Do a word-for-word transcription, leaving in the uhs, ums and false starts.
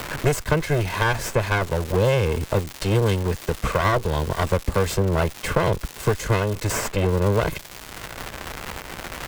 This country has to have a way of dealing with the problem of a person like Trump for trying to steal an election.